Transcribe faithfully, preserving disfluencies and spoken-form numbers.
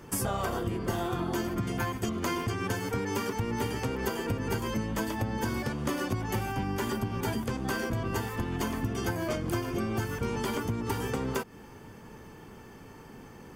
solidão.